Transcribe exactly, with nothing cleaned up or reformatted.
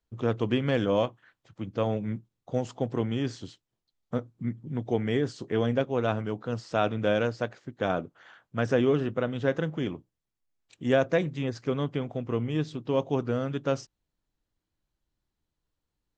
eu já estou bem melhor. Tipo, então, com os compromissos, no começo, eu ainda acordava meio cansado, ainda era sacrificado. Mas aí hoje, para mim, já é tranquilo. E até em dias que eu não tenho compromisso, estou acordando e está